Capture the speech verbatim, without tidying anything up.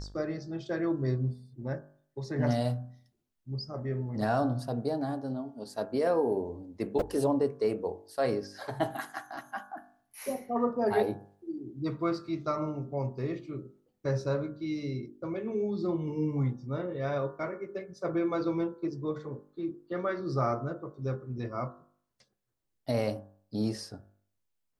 experiência no exterior mesmo, né? Ou seja, é. não sabia muito. Não, não sabia nada, não. Eu sabia o The Books on the Table, só isso. E acaba que a gente, depois que está num contexto, percebe que também não usam muito, né? É o cara que tem que saber mais ou menos o que eles gostam, que, que é mais usado, né? Para poder aprender rápido. É, isso.